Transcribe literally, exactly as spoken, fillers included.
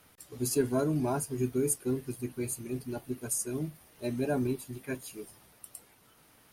Observar um máximo de dois campos de conhecimento na aplicação é meramente indicativo.